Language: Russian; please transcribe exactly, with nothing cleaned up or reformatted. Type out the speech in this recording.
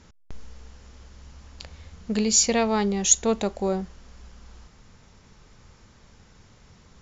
глиссирование что такое